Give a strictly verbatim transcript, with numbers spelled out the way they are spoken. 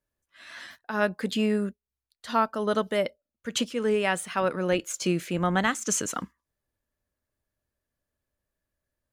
Uh, could you talk a little bit, particularly as how it relates to female monasticism?